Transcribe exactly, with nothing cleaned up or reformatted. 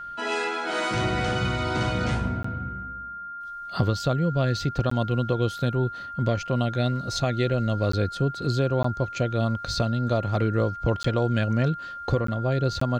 Ավսալյո բայեսի տրամադունը դոգոսներու բաշտոնական սագերը նվազեցուց զերո ամբողջական քսանհինգ հարյուրով փորձելով մեղմել կորոնավիրուս համար